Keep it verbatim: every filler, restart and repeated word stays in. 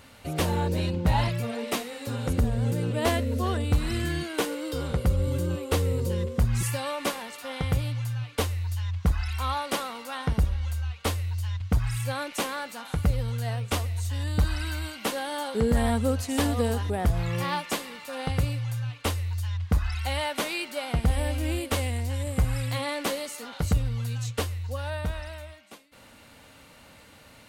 It's coming back for you. It's coming back for you. So much pain all around. Sometimes I feel level to the level to so the ground. I have to pray every day, every day, and listen to each word.